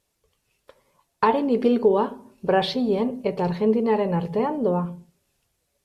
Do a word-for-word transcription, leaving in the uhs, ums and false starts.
Haren ibilgua Brasilen eta Argentinaren artean doa.